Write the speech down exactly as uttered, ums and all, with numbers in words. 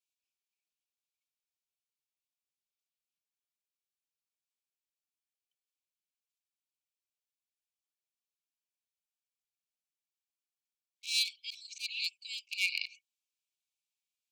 Y eso sería como que